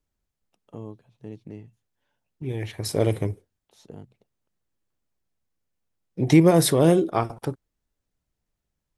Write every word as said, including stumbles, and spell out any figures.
اه كده اتنين اتنين. ماشي هسألك أنا. تسأل. دي بقى سؤال أعتقد